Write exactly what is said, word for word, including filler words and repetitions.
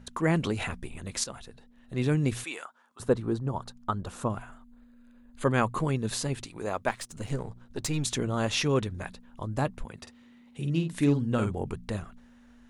was grandly happy and excited, and his only fear was that he was not under fire. From our coign of safety with our backs to the hill, the teamster and I assured him that, on that point, he need feel no morbid doubt.